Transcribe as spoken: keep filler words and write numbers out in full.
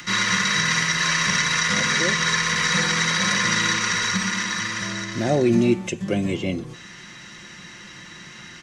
Now we need to bring it in.